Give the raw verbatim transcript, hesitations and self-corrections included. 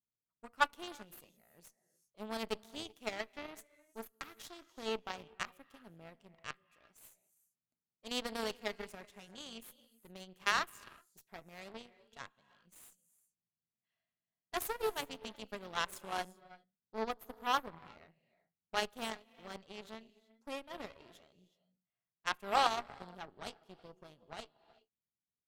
were Caucasian singers, and one of the key characters was actually played by an African-American actress. And even though the characters are Chinese, the main cast is primarily Japanese. Now some of you might be thinking for the last one, well, what's the problem here? Why can't one Asian play another Asian? After all, when you have white people playing white